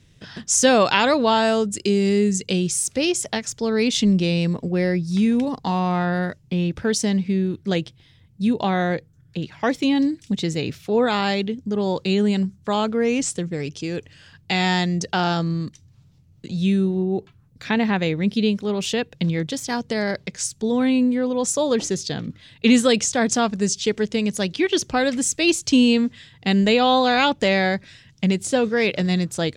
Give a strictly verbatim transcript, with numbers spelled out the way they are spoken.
So Outer Wilds is a space exploration game where you are a person who, like, you are a Hearthian, which is a four-eyed little alien frog race. They're very cute. And um, you kind of have a rinky-dink little ship, and you're just out there exploring your little solar system. It is like starts off with this chipper thing. It's like you're just part of the space team, and they all are out there, and it's so great. And then it's like,